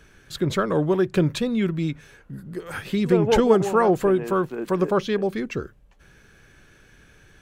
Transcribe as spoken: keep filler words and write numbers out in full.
is concerned, or will it continue to be heaving well, to well, and fro well, for, for, for the foreseeable future?